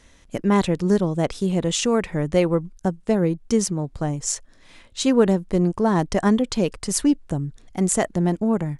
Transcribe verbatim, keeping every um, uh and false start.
It mattered little that he had assured her they were a very dismal place. She would have been glad to undertake to sweep them and set them in order.